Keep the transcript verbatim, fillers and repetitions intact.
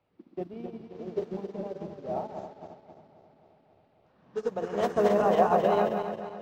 Jadi untuk masalah dia itu sebenarnya selera ya, ada yang